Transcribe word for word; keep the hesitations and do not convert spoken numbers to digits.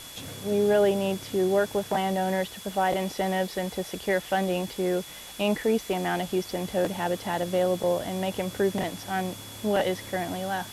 We really need to work with landowners to provide incentives and to secure funding to increase the amount of Houston toad habitat available and make improvements on what is currently left.